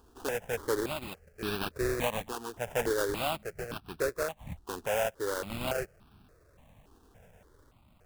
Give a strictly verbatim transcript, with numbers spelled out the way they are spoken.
extraordinario. Eh, aquí montamos esa solidaridad que tiene la Azteca con cada ciudadanía